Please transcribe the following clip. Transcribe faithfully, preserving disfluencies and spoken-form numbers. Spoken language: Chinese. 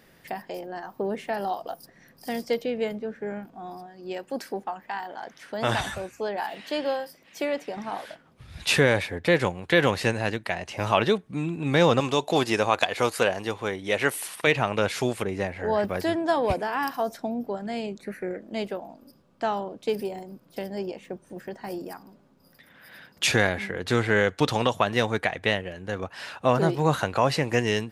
晒黑了呀，会不会晒老了？但是在这边就是嗯，也不涂防晒了，纯享受自然，这个其实挺好的。确实，这种这种心态就感觉挺好的，就嗯没有那么多顾忌的话，感受自然就会也是非常的舒服的一件事，我是吧？真的我的爱好从国内就是那种到这边，真的也是不是太一样了。确实，就是不同的环境会改变人，对吧？哦，那不对，过很高兴跟您